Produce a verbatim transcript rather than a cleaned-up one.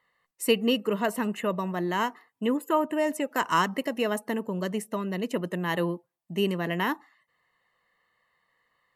Sydney గృహ సంక్షోభం వల్ల న్యూ సౌత్ వేల్స్ యొక్క ఆర్థిక వ్యవస్థను కుంగదీస్తోందని చెబుతున్నారు. దీనివలన